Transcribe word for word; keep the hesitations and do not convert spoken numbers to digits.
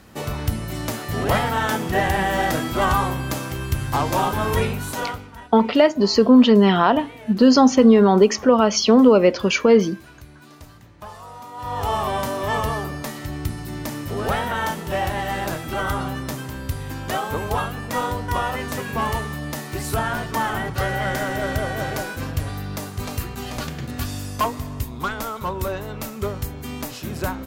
En classe de seconde générale, deux enseignements d'exploration doivent être choisis.